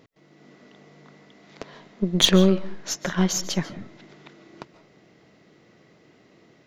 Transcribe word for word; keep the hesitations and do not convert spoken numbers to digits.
джой здрасте